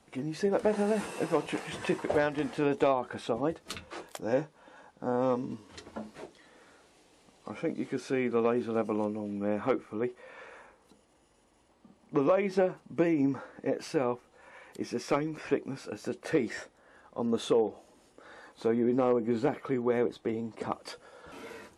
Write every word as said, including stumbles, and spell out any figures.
Can you see that better there? If I just tip it round into the darker side there, um, I think you can see the laser level along there, hopefully. The laser beam itself is the same thickness as the teeth on the saw, so you know exactly where it's being cut.